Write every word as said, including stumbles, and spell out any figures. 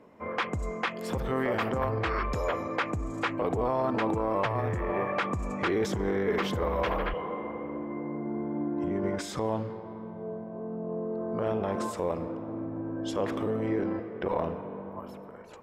South Korea, dog. Wagwan, wagwan. He switched, dog. You mean son? Man like son. South Korean, dog.